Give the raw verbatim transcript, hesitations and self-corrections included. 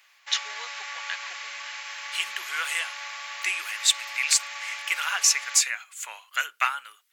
truet på grund af corona. Hende du hører her, det er Johanne Schmidt Nielsen, generalsekretær for Red Barnet.